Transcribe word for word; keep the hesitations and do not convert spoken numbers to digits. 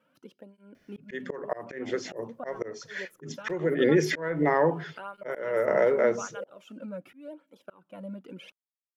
People are dangerous for others. It's proven in Israel now. Uh, as